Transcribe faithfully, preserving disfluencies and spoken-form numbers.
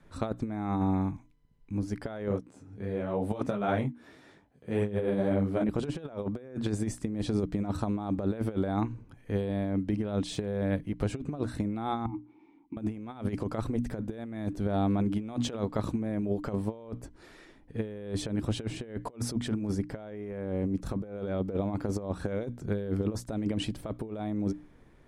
אחת מהמוזיקאיות האהובות עליי, ואני חושב שלהרבה ג'אזיסטים יש איזו פינה חמה בלב אליה, בגלל שהיא פשוט מלחינה מדהימה, והיא כל כך מתקדמת, והמנגינות שלה כל כך מורכבות, שאני חושב שכל סוג של מוזיקאי מתחבר אליה ברמה כזו או אחרת, ולא סתם היא גם שיתפה פעולה עם מוזיקאי.